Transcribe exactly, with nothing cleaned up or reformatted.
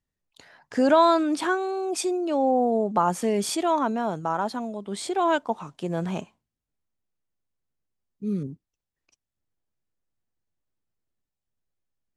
그런 향신료 맛을 싫어하면 마라샹궈도 싫어할 것 같기는 해. 음.